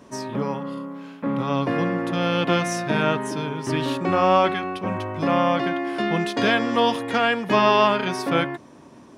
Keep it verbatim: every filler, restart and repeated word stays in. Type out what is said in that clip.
Joch, darunter das Herze sich naget und plaget und dennoch kein wahres Vergnügen.